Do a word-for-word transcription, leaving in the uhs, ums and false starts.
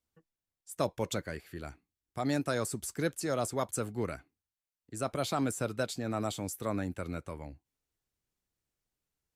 Stop, poczekaj chwilę. Pamiętaj o subskrypcji oraz łapce w górę. I zapraszamy serdecznie na naszą stronę internetową.